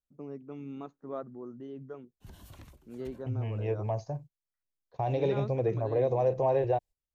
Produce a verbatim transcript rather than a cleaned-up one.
तुम एकदम मस्त बात बोल दी एकदम। यही करना हम्म, ये तो पड़ेगा। मस्त है खाने का, यही ना लेकिन हो तुम्हें सब देखना मजा पड़ेगा, ही तुम्हारे है। तुम्हारे जान